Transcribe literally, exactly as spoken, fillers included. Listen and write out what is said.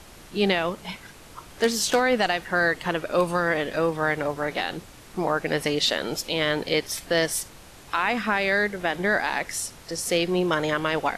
you know, there's a story that I've heard kind of over and over and over again from organizations, and it's this: I hired vendor X to save me money on my wi-